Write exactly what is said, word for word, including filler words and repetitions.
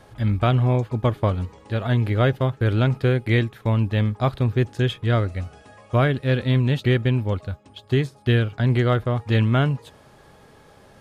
im Bahnhof überfallen. Der Angreifer verlangte Geld von dem achtundvierzig-Jährigen. Weil er ihm nicht geben wollte, stieß der Angreifer den Mann